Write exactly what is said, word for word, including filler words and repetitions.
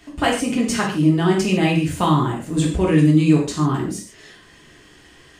Took place in Kentucky in nineteen eighty-five. It was reported in the New York Times.